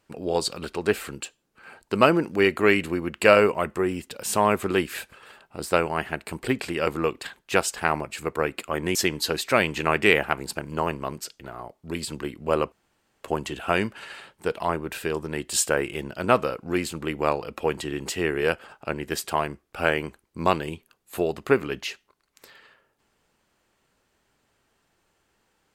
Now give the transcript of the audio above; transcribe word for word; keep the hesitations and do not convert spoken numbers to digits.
was a little different. The moment we agreed we would go, I breathed a sigh of relief, as though I had completely overlooked just how much of a break I needed. It seemed so strange an idea, having spent nine months in our reasonably well-appointed home, that I would feel the need to stay in another reasonably well-appointed interior, only this time paying money for the privilege.